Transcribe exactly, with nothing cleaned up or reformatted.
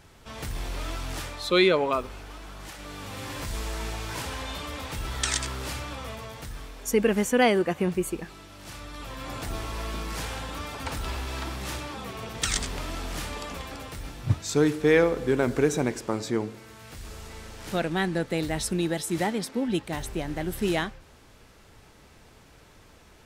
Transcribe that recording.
Soy abogado. Soy profesora de educación física. Soy C E O de una empresa en expansión. Formándote en las universidades públicas de Andalucía,